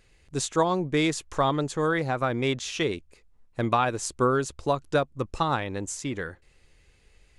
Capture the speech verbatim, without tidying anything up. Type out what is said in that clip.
The strong base promontory have I made shake, and by the spurs plucked up the pine and cedar.